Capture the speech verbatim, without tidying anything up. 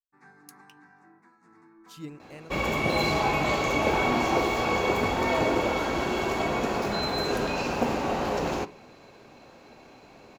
Chieng' en